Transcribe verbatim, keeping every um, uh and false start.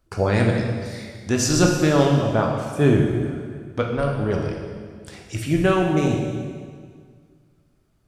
Calamity. This is a film about food, but not really. If you know me,